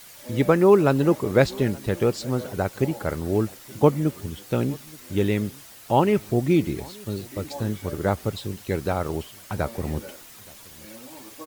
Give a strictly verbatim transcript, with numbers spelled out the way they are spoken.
یہِ بنٛیوٚو لندنُک ویسٹ اینڈ تھیٹرس منٛز اداکٲری کرن وول گۄڈٕنیُک ہندوستٲنۍ ییٚلہِ أمۍ آن اے فوگی ڈے یَس منٛز پٲکستٲنۍ فوٹوگرافر سُنٛد کِردار اوس ادا کوٚرمُت۔